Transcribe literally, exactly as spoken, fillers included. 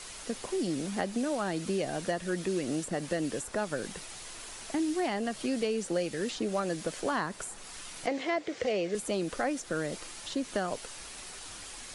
The queen had no idea that her doings had been discovered. And when, a few days later, she wanted the flax and had to pay the same price for it, she felt